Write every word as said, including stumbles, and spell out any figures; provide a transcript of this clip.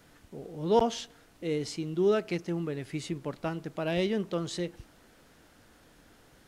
o, o dos, eh, sin duda que este es un beneficio importante para ellos. Entonces,